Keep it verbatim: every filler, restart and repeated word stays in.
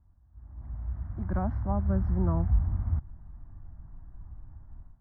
Игра слабое звено.